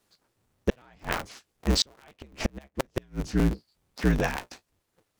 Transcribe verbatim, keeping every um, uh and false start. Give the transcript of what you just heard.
that I have. And so I can connect with them through through that.